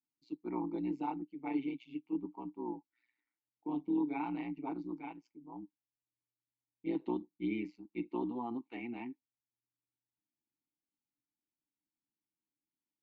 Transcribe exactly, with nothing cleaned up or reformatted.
super organizado, que vai gente de tudo quanto, quanto lugar, né? De vários lugares que vão. E é todo isso, e todo ano tem, né?